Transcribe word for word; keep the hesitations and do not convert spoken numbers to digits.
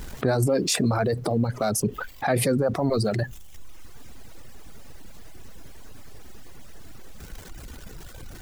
Biraz da işin maharetli olmak lazım. Herkes de yapamaz öyle.